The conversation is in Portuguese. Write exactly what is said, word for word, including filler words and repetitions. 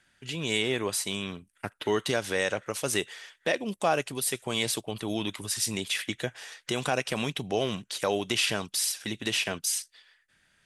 dinheiro, assim, a torta e a vera pra fazer. Pega um cara que você conheça o conteúdo, que você se identifica. Tem um cara que é muito bom, que é o Deschamps, Felipe Deschamps.